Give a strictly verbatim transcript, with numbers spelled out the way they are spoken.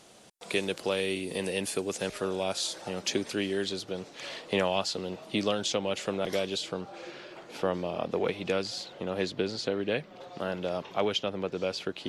Getting to play in the infield with him for the last, you know, two, three years has been, you know, awesome. And he learned so much from that guy just from from uh, the way he does, you know, his business every day. And uh, I wish nothing but the best for Keith.